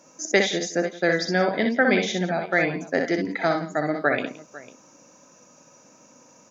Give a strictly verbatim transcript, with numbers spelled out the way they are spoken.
Suspicious that there's no information about brains that didn't come from a brain.